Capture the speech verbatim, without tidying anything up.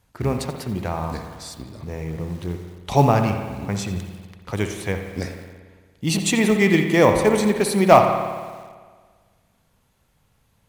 그런 차트입니다. 네, 맞습니다. 네, 여러분들 더 많이 관심 가져주세요. 네. 이십칠 위 소개해드릴게요. 새로 진입했습니다.